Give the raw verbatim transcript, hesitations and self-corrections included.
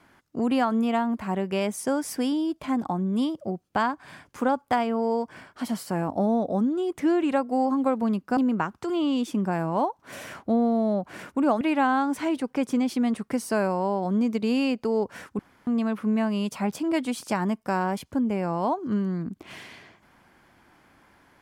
우리 언니랑 다르게 so sweet한 언니, 오빠 부럽다요 하셨어요. 어, 언니들이라고 한 걸 보니까 님이 막둥이신가요? 어, 우리 언니랑 사이좋게 지내시면 좋겠어요. 언니들이 또 우리 님을 분명히 잘 챙겨주시지 않을까 싶은데요. 음.